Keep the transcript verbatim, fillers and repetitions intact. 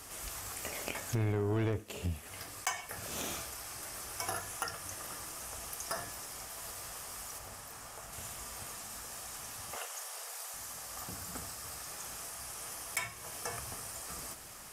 Luleki.